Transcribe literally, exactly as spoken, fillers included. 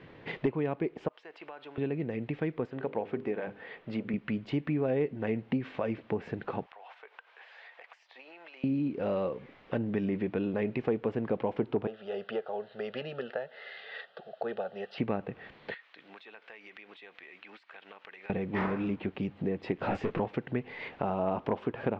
देखो यहाँ पे सबसे अच्छी बात जो मुझे लगी पचानवे परसेंट का प्रॉफिट दे रहा है जीबीपी जेपीवाई, पचानवे परसेंट का प्रॉफिट, एक्सट्रीमली अनबिलीवेबल। पचानवे परसेंट का प्रॉफिट तो भाई वीआईपी अकाउंट में भी नहीं मिलता है, तो कोई बात नहीं, अच्छी बात है। तो मुझे लगता है ये भी मुझे अब यूज़ करना पड़ेगा रेगुलरली, क्योंकि इतने अच्छे खासे प्रॉफिट में प्रॉफिट अगर